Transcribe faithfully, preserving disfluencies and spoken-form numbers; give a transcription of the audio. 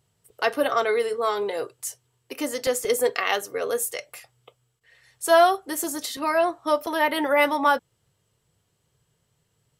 I put it on a really long note because it just isn't as realistic. So, this is a tutorial. Hopefully I didn't ramble my